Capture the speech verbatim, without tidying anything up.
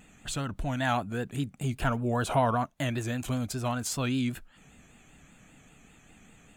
or so to point out that he, he kind of wore his heart on, and his influences on his sleeve.